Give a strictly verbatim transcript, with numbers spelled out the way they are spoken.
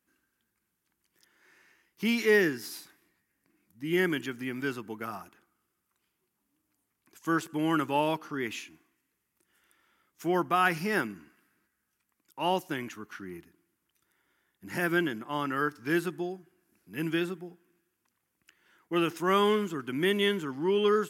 He is the image of the invisible God, the firstborn of all creation. For by him all things were created, in heaven and on earth, visible and invisible, whether thrones or dominions or rulers